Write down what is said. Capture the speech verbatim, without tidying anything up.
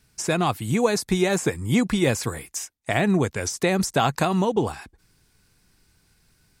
Sent off U S P S and U P S rates. And with the Stamps dot com mobile app.